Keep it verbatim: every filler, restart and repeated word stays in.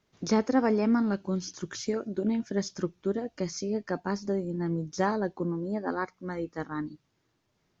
Ja treballem en la construcció d'una infraestructura que siga capaç de dinamitzar l'economia de l'arc mediterrani.